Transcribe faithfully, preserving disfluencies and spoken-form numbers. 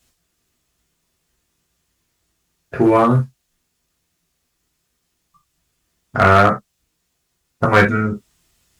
Thua. À, xong rồi